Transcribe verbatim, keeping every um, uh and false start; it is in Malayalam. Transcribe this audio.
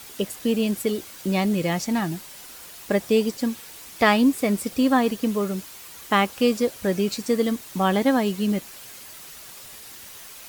എക്സ്പീരിയൻസിൽ ഞാൻ നിരാശനാണ്. പ്രത്യേകിച്ചും ടൈം സെൻസിറ്റീവ് ആയിരിക്കുമ്പോഴും പാക്കേജ് പ്രതീക്ഷിച്ചതിലും വളരെ വൈകിയും എത്തും.